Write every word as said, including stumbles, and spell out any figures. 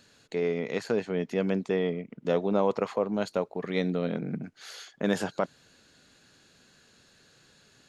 que eso definitivamente de alguna u otra forma está ocurriendo en, en esas partes